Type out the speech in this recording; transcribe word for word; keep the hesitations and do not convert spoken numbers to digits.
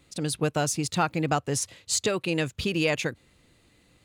is with us. He's talking about this stoking of pediatric